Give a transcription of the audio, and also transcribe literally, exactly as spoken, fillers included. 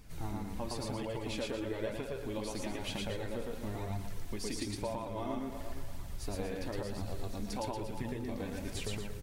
Um, obviously, on the week we showed really great effort. We lost the game, showed great effort. We're, um, we're six and five at the moment. So, Terry's entitled to opinion, but I think it's true.